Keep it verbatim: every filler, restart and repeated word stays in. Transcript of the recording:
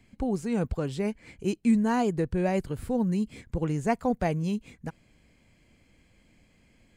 poser un projet et une aide peut être fournie pour les accompagner dans